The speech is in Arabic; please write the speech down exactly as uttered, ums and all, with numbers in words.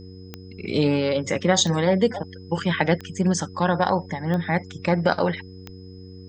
إيه انت اكيد عشان ولادك فبتطبخي حاجات كتير مسكره بقى وبتعملي لهم حاجات كيكات بقى والحاجات